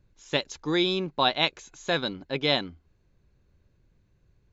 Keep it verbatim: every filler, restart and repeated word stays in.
Set green by x seven again.